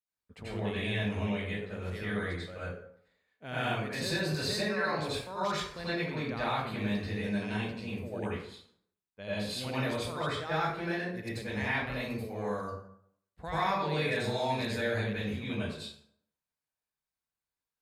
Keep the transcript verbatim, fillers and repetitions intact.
toward the end when we get to the theories, but um, it says the syndrome was first clinically documented in the nineteen forties. That's when it was first documented. It's been happening for probably as long as there have been humans.